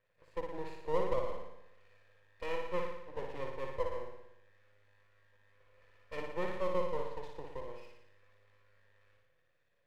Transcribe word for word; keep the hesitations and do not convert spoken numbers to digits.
And wait for the process to finish.